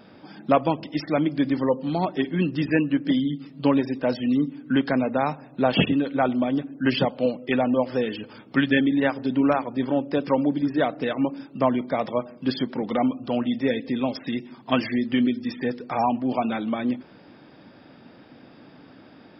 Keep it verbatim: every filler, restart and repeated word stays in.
La Banque islamique de développement et une dizaine de pays, dont les États-Unis, le Canada, la Chine, l'Allemagne, le Japon et la Norvège. Plus d'un milliard de dollars devront être mobilisés à terme dans le cadre de ce programme dont l'idée a été lancée en juillet deux mille dix-sept à Hambourg en Allemagne.